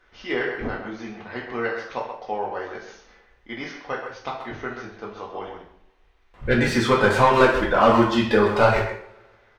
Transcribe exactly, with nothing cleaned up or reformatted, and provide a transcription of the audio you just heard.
Here, if I'm using an HyperX Cloud Core wireless, it is quite a stark difference in terms of volume. And this is what I sound like with the R O G Delta.